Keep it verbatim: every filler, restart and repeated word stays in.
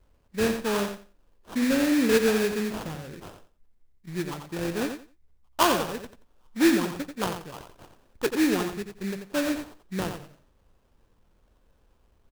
Therefore, humane liberalism says, you want labor? All of it. We want it likewise. But we want it in the fullest measure.